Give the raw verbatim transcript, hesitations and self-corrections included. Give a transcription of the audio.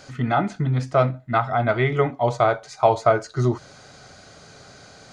Finanzminister nach einer Regelung außerhalb des Haushalts gesucht.